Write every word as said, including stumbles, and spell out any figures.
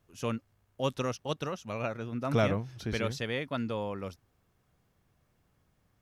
son otros, otros, valga la redundancia, claro, sí, pero sí. se ve cuando los